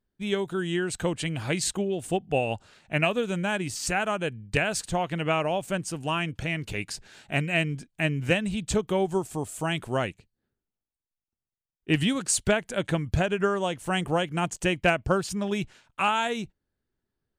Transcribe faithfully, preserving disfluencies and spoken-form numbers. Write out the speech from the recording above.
mediocre years coaching high school football, and other than that, he sat at a desk talking about offensive line pancakes, and and and then he took over for Frank Reich. If you expect a competitor like Frank Reich not to take that personally, I